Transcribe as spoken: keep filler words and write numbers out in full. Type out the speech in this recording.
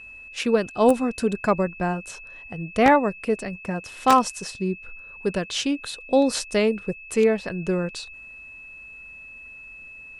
She went over to the cupboard bed, and there were Kit and Kat fast asleep, with their cheeks all stained with tears and dirt.